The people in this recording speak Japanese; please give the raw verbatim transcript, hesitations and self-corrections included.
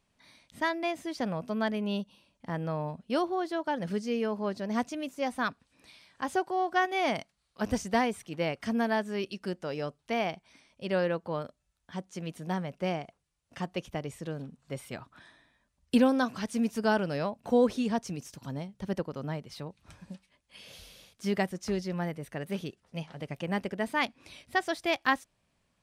三連水車のお隣にあの養蜂場があるの、藤井養蜂場ね、蜂蜜屋さん、あそこがね私大好きで必ず行くと寄っていろいろこう蜂蜜舐めて買ってきたりするんですよ。いろんな蜂蜜があるのよ。コーヒー蜂蜜とかね、食べたことないでしょじゅうがつ中旬までですから、ぜひねお出かけになってください。さあそしてあ